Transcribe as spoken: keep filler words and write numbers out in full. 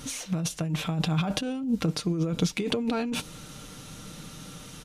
was dein Vater hatte. Dazu gesagt, es geht um deinen